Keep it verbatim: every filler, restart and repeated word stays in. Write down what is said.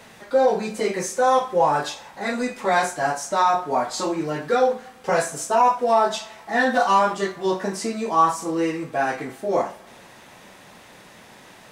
Go, we take a stopwatch and we press that stopwatch. So we let go, press the stopwatch, and the object will continue oscillating back and forth.